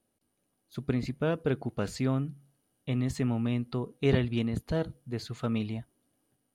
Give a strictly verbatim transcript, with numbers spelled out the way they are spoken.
Su principal preocupación en ese momento era el bienestar de su familia.